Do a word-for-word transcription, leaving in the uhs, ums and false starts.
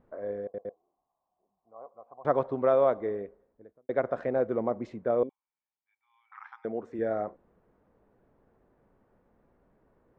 Eh, nos, nos hemos acostumbrado a que el stand de Cartagena es de los más visitados de Murcia.